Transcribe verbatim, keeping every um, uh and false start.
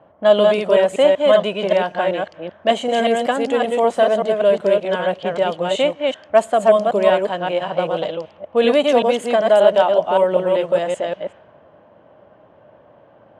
Na lobby kwa se madigi dia kari. Machineries kan twenty-four seven deploy kuri na rakhi dia goshe. Rasta bond kuriya khange haba bolelo. Hulwi twenty-four kanda laga opor lobole kwa se.